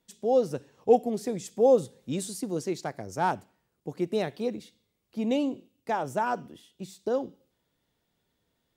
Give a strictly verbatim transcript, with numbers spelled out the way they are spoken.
esposa ou com seu esposo, isso se você está casado, porque tem aqueles que nem casados estão.